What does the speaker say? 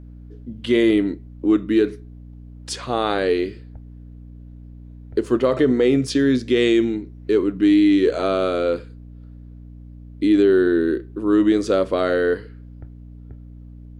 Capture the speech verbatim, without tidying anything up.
game would be a tie. If we're talking main series game, it would be uh, either Ruby and Sapphire